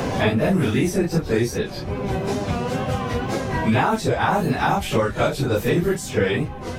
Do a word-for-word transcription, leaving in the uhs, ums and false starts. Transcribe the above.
and then release it to place it. Now to add an app shortcut to the favorites tray,